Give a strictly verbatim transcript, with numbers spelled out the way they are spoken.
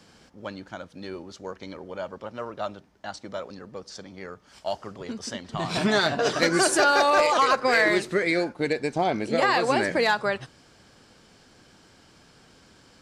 when you kind of knew it was working or whatever, but I've never gotten to ask you about it when you're both sitting here awkwardly at the same time. No, it was so awkward. It, it was pretty awkward at the time as well, yeah, wasn't it? Yeah, it was pretty awkward.